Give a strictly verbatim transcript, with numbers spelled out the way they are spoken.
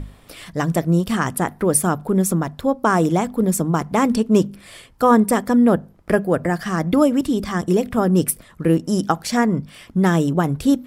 หลังจากนี้ค่ะจะตรวจสอบคุณสมบัติทั่วไปและคุณสมบัติด้านเทคนิคก่อนจะกำหนดประกวดราคาด้วยวิธีทางอิเล็กทรอนิกส์หรือ e-auction ในวันที่